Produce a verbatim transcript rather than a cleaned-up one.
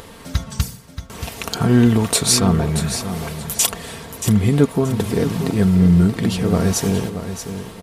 Hallo zusammen. Im Hintergrund werdet ihr möglicherweise